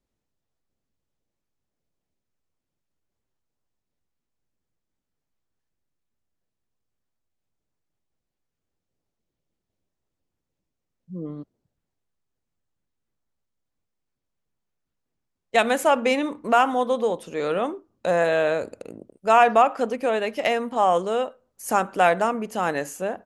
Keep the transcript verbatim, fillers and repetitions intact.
Hmm. Ya mesela benim ben Moda'da oturuyorum. Ee, galiba Kadıköy'deki en pahalı semtlerden bir tanesi.